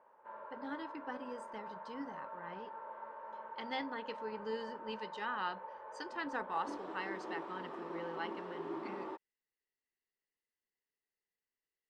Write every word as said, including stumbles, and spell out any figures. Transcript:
But not everybody is there to do that, right? And then, like, if we lose, leave a job, sometimes our boss will hire us back on if we really like him and